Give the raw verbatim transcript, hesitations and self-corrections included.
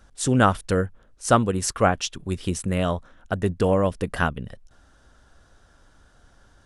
Soon after, somebody scratched with his nail at the door of the cabinet.